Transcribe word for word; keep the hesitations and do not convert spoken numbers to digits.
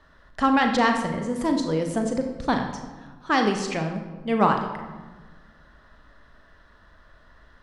Comrade Jackson is essentially a sensitive plant, highly strung, neurotic.